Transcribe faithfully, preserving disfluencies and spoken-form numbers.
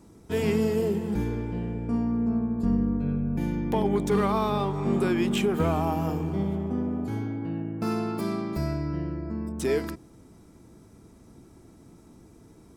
По утрам да вечерам те,